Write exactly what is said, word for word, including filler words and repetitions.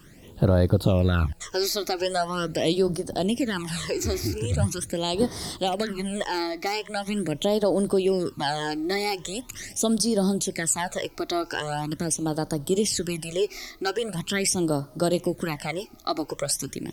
रहेको छ होला। हजुर श्रोतावृन्द, अब यो गीत निकै राम्रो रहेछ, सुनिरहँ जस्तो लाग्यो। र अब गायक नवीन भट्टराई र उनको यो नयाँ गीत सम्झिरहन्छुका साथ एकपटक नेपाल संवाददाता गिरीश सुवेदीले नवीन भट्टराईसँग गरेको कुराकानी अबको प्रस्तुतिमा।